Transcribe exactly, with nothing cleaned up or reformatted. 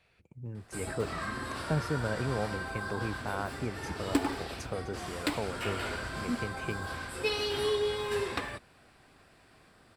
嗯，捷克，但是呢，因为我每天都会搭电车啊、火车这些，然后我就每天听。